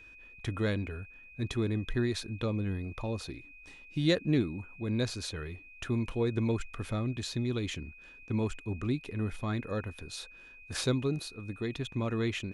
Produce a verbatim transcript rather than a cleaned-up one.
to grandeur, and to an imperious and domineering policy. He yet knew, when necessary, to employ the most profound dissimulation, the most oblique and refined artifice, the semblance of the greatest moderation